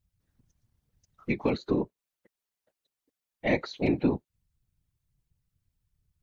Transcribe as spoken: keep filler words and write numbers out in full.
equals to x into